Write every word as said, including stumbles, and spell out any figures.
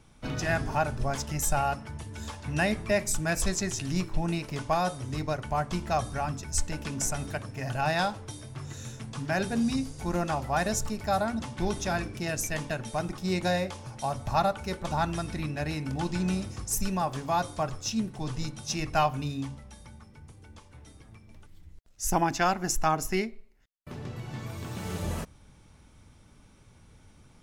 जय भारद्वाज के साथ नए टैक्स मैसेजेस लीक होने के बाद लेबर पार्टी का ब्रांच स्टेकिंग संकट गहराया। मेलबर्न में कोरोना वायरस के कारण दो चाइल्ड केयर सेंटर बंद किए गए और भारत के प्रधानमंत्री नरेंद्र मोदी ने सीमा विवाद पर चीन को दी चेतावनी। समाचार विस्तार से।